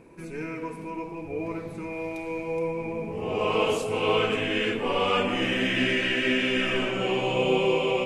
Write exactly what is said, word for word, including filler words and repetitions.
Господи, помилуй.